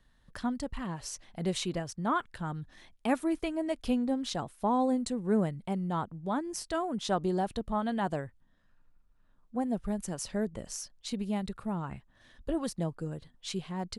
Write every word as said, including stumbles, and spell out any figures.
come to pass, and if she does not come, everything in the kingdom shall fall into ruin, and not one stone shall be left upon another." When the princess heard this, she began to cry, but it was no good. She had to